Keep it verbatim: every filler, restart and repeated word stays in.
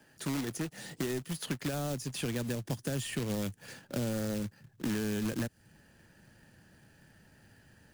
tout, mais tu sais, il y avait plus ce truc-là, tu sais, tu regardes des reportages sur euh, euh, le, la, la